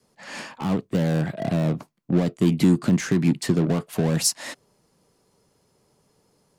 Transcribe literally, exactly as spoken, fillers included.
out there, uh, what they do contribute to the workforce.